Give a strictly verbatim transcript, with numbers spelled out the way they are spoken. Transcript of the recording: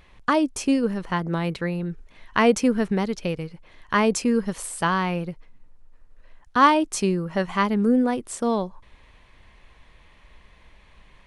I too have had my dream. I too have meditated. I too have sighed. I too have had a moonlight soul.